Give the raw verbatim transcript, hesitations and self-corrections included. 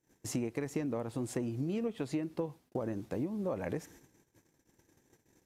sigue creciendo, ahora son seis mil ochocientos cuarenta y un dólares.